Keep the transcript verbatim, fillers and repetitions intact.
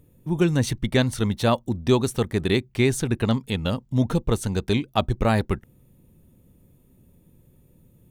വുകൾ നശിപ്പിക്കാൻ ശ്രമിച്ച ഉദ്യോഗസ്ഥർക്കെതിരെ കേസെടുക്കണം എന്ന് മുഖപ്രസംഗത്തിൽ അഭിപ്രായപ്പെട്ടു